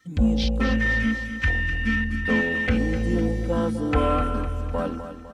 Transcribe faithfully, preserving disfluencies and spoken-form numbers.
Мир, кто видел козла в пальме.